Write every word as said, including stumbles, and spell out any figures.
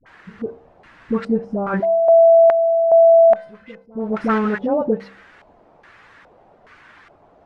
После сали. После самого начала, то есть